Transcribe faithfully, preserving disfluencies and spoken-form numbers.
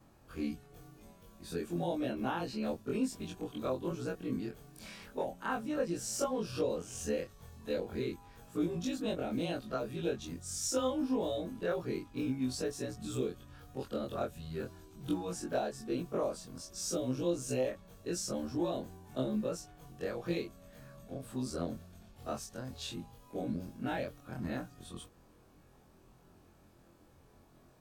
rei. Isso aí foi uma homenagem ao príncipe de Portugal, Dom José I. Bom, a vila de São José del Rei foi um desmembramento da vila de São João del Rei, em mil setecentos e dezoito. Portanto, havia duas cidades bem próximas, São José e São João, ambas del Rei. Confusão bastante comum na época, né? As pessoas